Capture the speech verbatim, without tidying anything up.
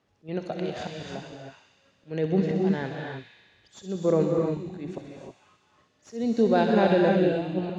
ñu ne ko ay xat la mu ne bu mu fi fanaan suñu borom borom kuy fa Sëriñ Tuubaa xaadala